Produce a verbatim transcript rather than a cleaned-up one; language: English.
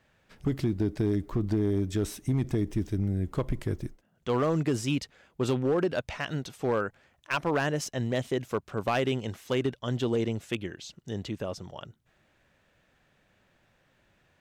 quickly that they could uh, just imitate it and uh, copycat it. Doron Gazit was awarded a patent for apparatus and method for providing inflated undulating figures in two thousand one.